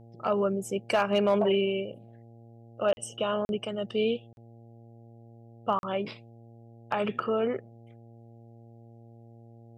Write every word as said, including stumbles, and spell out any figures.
Ah ouais, mais c'est carrément des... Ouais, c'est carrément des canapés. Pareil. Alcool.